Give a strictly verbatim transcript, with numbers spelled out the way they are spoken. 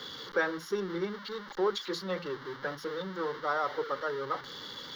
Penicillin की खोज किसने की थी? पेनिसिलिन जो होता है आपको पता ही होगा,